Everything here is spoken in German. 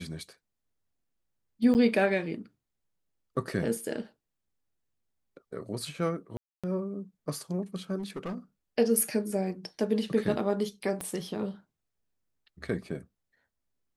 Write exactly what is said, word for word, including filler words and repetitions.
ich nicht. Juri Gagarin Okay. heißt der. Äh, Russischer, russischer Astronaut wahrscheinlich, oder? Äh, Das kann sein. Da bin ich mir Okay, gerade aber nicht ganz sicher. okay, okay.